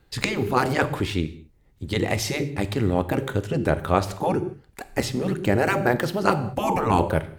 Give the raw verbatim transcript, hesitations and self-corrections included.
ژٕ گٔیہِ واریاہ خوشی ییٚلہ اسہ اکہ لاکر خٲطرٕ درخاست کوٚر تہٕ اسہ میوٗل کینرا بیٚنٛکس منٛز اکھ بوٚڑ لاکر۔